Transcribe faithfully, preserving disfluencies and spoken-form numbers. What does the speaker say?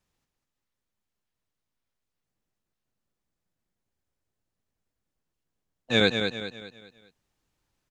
Evet, evet, evet, evet, evet.